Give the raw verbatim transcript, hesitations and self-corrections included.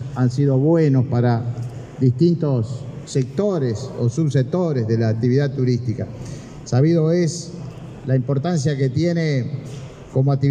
han sido buenos para distintos sectores o subsectores de la actividad turística. Sabido es la importancia que tiene como actividad